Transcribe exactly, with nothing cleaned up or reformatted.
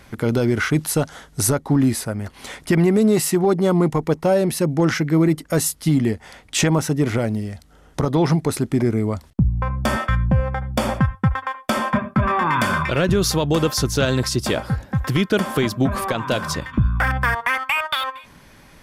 когда вершится за кулисами. Тем не менее, сегодня мы попытаемся больше говорить о стиле, чем о содержании. Продолжим после перерыва. Радио «Свобода» в социальных сетях. Твиттер, Фейсбук, ВКонтакте.